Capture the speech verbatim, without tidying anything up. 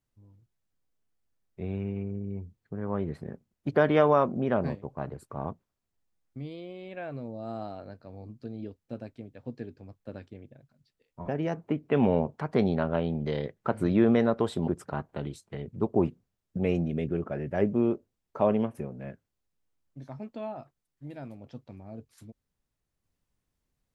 えー、それはいいですね。イタリアはミラはい。ノとかですか？ミラノは、なんかもう本当に寄っただけみたいな、ホテル泊まっただけみたいな感じで。イタリアって言っても縦に長いんで、かつうん。有名な都市もいくつかあったりして、どこメインに巡るかでだいぶ変わりますよね。だから本当は、ミラノもちょっと回るつも